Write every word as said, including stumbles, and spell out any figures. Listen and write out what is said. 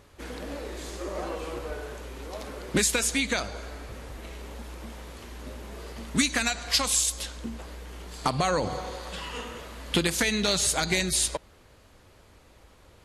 Mister Speaker, we cannot trust a barrow to defend us against